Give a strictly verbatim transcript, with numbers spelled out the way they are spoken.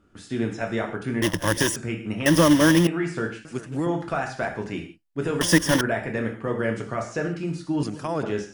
Students have the opportunity to participate in hands-on learning and research with world-class faculty. With over six hundred academic programs across seventeen schools and colleges,